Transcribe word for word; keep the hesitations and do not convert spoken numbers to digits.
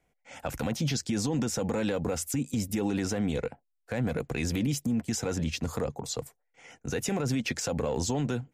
Автоматические зонды собрали образцы и сделали замеры. Камеры произвели снимки с различных ракурсов. Затем разведчик собрал зонды,